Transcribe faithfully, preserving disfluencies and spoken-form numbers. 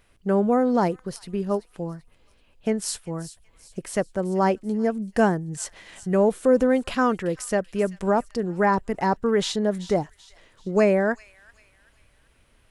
No more light was to be hoped for. Henceforth, except the lightning of guns, no further encounter except the abrupt and rapid apparition of death. Where?